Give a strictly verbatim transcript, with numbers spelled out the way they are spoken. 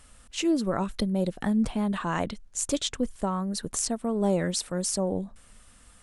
Shoes were often made of untanned hide, stitched with thongs with several layers for a sole.